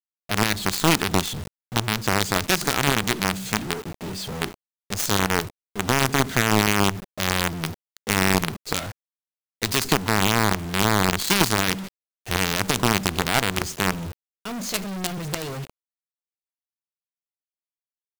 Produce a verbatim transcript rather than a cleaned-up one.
a Master Suite edition. Mm-hmm. So I was like, this guy, I'm going to get my feet wet with this, right? And so we're going through Premiere, um, and sorry, it just kept going on and on. And she was like, hey, I think we need to get out of this thing. I'm checking the numbers daily.